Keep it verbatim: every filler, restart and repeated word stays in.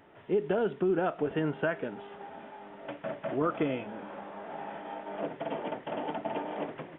It does boot up within seconds. Working.